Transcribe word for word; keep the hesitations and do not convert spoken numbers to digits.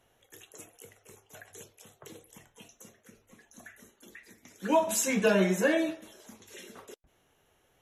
Whoopsie daisy!